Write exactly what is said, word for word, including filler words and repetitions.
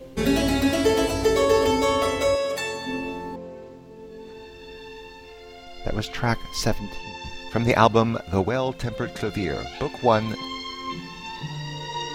That was track seventeen from the album The Well-Tempered Clavier, Book one,